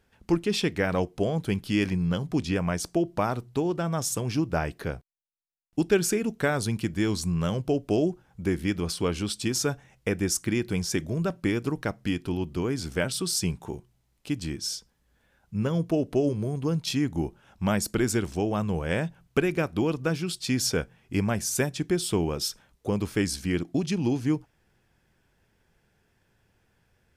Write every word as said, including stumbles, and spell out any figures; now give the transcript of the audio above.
porque chegara ao ponto em que ele não podia mais poupar toda a nação judaica. O terceiro caso em que Deus não poupou, devido à sua justiça, é descrito em Segunda Pedro, capítulo dois, verso cinco, que diz: Não poupou o mundo antigo, mas preservou a Noé, pregador da justiça, e mais sete pessoas, quando fez vir o dilúvio,